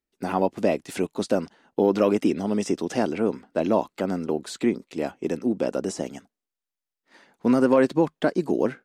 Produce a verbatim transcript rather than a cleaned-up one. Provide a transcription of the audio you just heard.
när han var på väg till frukosten och dragit in honom i sitt hotellrum där lakanen låg skrynkliga i den obäddade sängen. Hon hade varit borta igår